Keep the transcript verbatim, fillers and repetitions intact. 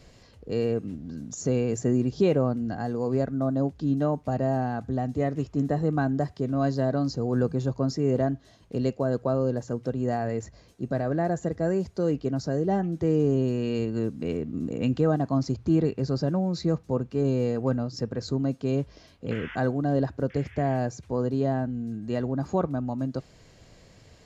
eh, se, se dirigieron al gobierno neuquino para plantear distintas demandas que no hallaron, según lo que ellos consideran, el eco adecuado de las autoridades. Y para hablar acerca de esto y que nos adelante eh, eh, en qué van a consistir esos anuncios, porque bueno, se presume que eh, algunas de las protestas podrían de alguna forma en momentos